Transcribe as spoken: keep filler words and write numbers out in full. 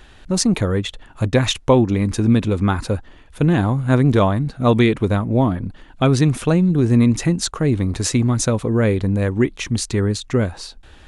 Thus encouraged, I dashed boldly into the middle of matter, for now, having dined, albeit without wine, I was inflamed with an intense craving to see myself arrayed in their rich, mysterious dress.